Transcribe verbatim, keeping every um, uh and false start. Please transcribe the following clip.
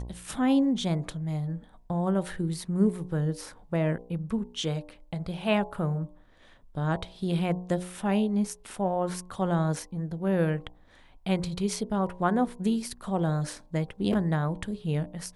a fine gentleman, all of whose movables were a bootjack and a hair comb, but he had the finest false collars in the world, and it is about one of these collars that we are now to hear a